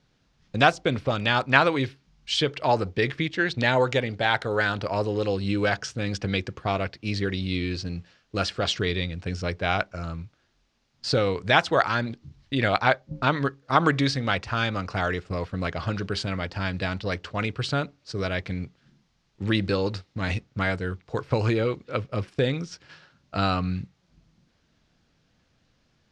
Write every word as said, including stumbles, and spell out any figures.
And that's been fun. Now, now that we've shipped all the big features, now we're getting back around to all the little U X things to make the product easier to use and less frustrating and things like that. Um, so that's where I'm, you know, I, I'm, I'm reducing my time on Clarity Flow from like one hundred percent of my time down to like twenty percent so that I can rebuild my, my other portfolio of, of things. Um,